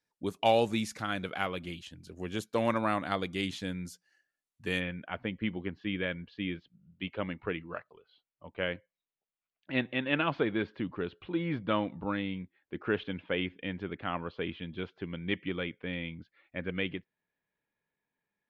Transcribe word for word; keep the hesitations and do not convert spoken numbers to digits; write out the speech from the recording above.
with all these kind of allegations. If we're just throwing around allegations, then I think people can see that and see it's becoming pretty reckless. Okay. And, and, and I'll say this too, Chris, please don't bring the Christian faith into the conversation just to manipulate things and to make it